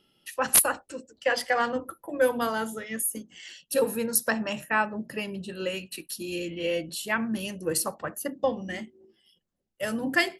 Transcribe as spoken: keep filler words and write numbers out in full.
de passar tudo, que acho que ela nunca comeu uma lasanha assim. Que eu vi no supermercado um creme de leite que ele é de amêndoas, só pode ser bom, né? Eu nunca